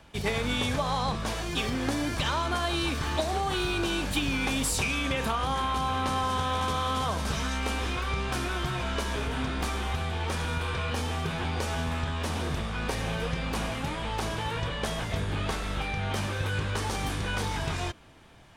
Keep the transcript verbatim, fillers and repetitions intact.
手には揺るがない想い握りしめた